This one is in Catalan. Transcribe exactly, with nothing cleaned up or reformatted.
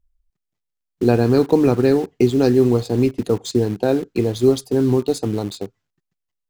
L'arameu com l'hebreu és una llengua semítica occidental i les dues tenen molta semblança.